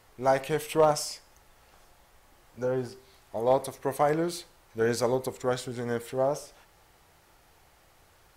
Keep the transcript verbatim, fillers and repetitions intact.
like F-Trace, there is a lot of profilers, there is a lot of tracers in F-Trace.